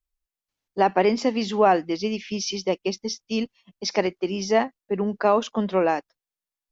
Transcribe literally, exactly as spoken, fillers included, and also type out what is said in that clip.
L'aparença visual dels edificis d'aquest estil es caracteritza per un caos controlat.